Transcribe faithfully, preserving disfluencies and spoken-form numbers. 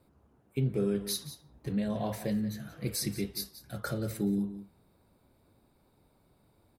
In birds, the male often exhibits a colorful